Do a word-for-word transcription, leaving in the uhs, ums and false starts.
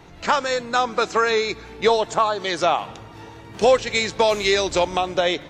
Come in number three, your time is up. Portuguese bond yields on Monday